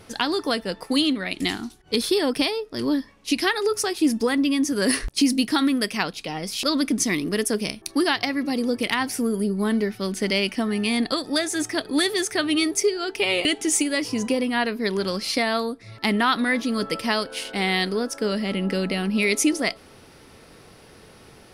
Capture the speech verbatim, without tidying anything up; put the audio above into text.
I look like a queen right now. Is she okay? Like what? She kind of looks like she's blending into the... She's becoming the couch, guys. A little bit concerning, but it's okay. We got everybody looking absolutely wonderful today coming in. Oh, Liz is co Liv is coming in too, okay. Good to see that she's getting out of her little shell and not merging with the couch. And let's go ahead and go down here. It seems like...